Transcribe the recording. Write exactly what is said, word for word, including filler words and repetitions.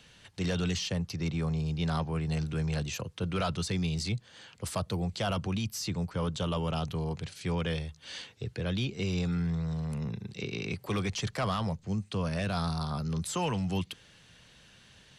degli adolescenti dei rioni di Napoli nel duemiladiciotto. È durato sei mesi, l'ho fatto con Chiara Polizzi, con cui avevo già lavorato per Fiore e per Ali, e, e quello che cercavamo appunto era non solo un volto